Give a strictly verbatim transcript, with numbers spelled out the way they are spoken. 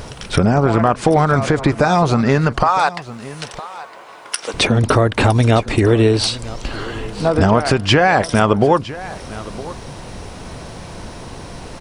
So now there's about four hundred fifty thousand in the pot. The turn card coming up. Here it is. Now it's a jack. Now the board